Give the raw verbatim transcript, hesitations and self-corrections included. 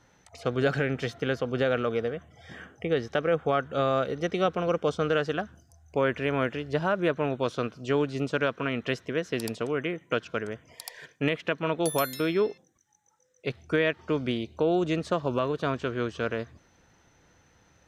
सब जगह इंटरेस्ट थिले सब जगह लगेदेवे ठीक अच्छे। तापर ह्वाट जी आपंकर पसंद आसला पोएट्री मोएट्री जहाँ भी आपको पसंद जो जिनस आप इंटरेस्ट थे से जिनस को ये टच करेंगे। नेक्स्ट आपन को what do you acquire to be कौ जिनस हवा को चाहूँ फ्यूचर